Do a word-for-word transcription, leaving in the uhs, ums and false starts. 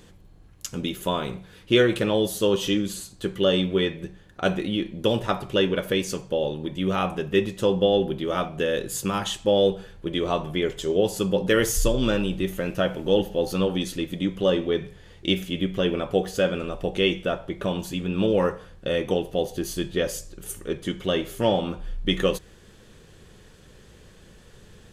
and be fine. Here you can also choose to play with, uh, you don't have to play with a face-off ball. Would you have the digital ball? Would you have the smash ball? Would you have the virtuoso ball? There is so many different type of golf balls, and obviously if you do play with if you do play with a P O C seven and a P O C eight, that becomes even more uh, golf balls to suggest f to play from, because